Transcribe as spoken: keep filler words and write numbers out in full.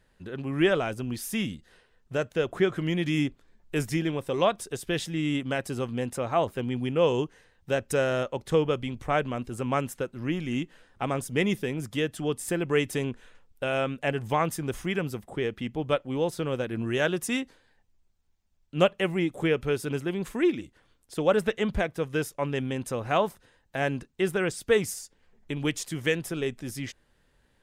And we realize and we see that the queer community is dealing with a lot, especially matters of mental health. I mean, we know that uh, October being Pride Month is a month that really, amongst many things, geared towards celebrating um, and advancing the freedoms of queer people. But we also know that in reality, not every queer person is living freely. So what is the impact of this on their mental health? And is there a space in which to ventilate this issue?